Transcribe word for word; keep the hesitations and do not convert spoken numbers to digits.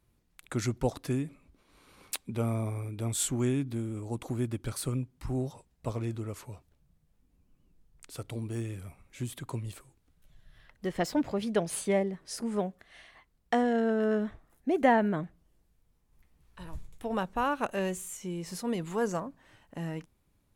que je portais d'un, d'un souhait de retrouver des personnes pour parler de la foi. Ça tombait juste comme il faut. De façon providentielle, souvent. Euh, mesdames. Alors, pour ma part, euh, c'est, ce sont mes voisins euh,